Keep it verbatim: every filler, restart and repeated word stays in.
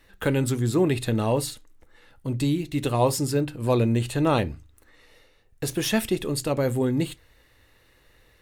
können sowieso nicht hinaus, und die, die draußen sind, wollen nicht hinein. Es beschäftigt uns dabei wohl nicht,